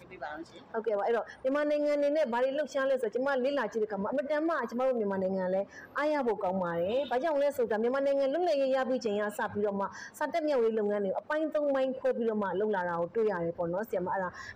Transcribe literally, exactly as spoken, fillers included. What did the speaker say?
Okay, well, demanding in a very look challenge such a man lila chicama, but the match more demanding. I have a comare, but young less of the demanding and Luna Yabichia Sapiloma, Satamia William, a pint of mine Copiloma, Lula, two Yariponos, Yamara,